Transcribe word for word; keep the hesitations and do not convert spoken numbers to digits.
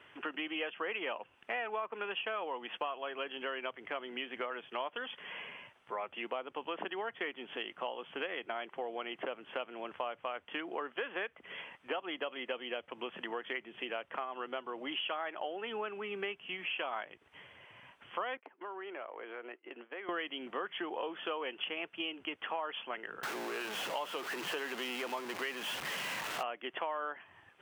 for B B S Radio. And welcome to the show where we spotlight legendary and up-and-coming music artists and authors. Brought to you by the Publicity Works Agency. Call us today at nine four one, eight seven seven, one five five two or visit w w w dot publicity works agency dot com. Remember, we shine only when we make you shine. Frank Marino is an invigorating virtuoso and champion guitar slinger who is also considered to be among the greatest uh, guitar